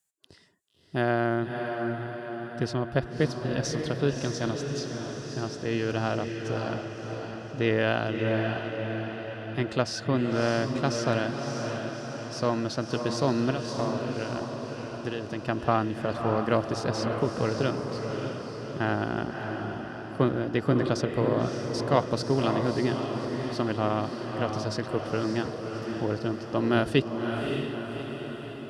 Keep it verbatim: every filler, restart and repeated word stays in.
Eh, det som har peppigt med S L-trafiken senast, senast är ju det här att eh, det är eh, en klass sjunde klassare som sen typ i somras har eh, drivit en kampanj för att få gratis S L-kort året runt. Eh, det är sjunde klasser på Skapaskolan i Huddinge som vill ha gratis S L-kort för unga året runt. De fick